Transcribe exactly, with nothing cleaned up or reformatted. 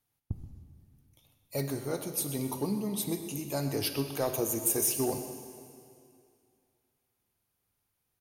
Er gehörte zu den Gründungsmitgliedern der Stuttgarter Secession.